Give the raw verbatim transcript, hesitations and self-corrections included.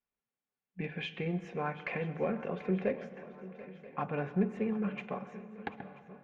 Wir verstehen zwar kein Wort aus dem Text, aber das Mitsingen macht Spaß.